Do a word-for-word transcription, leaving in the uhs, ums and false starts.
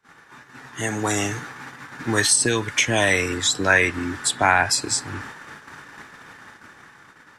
and went with silver trays laden with spices and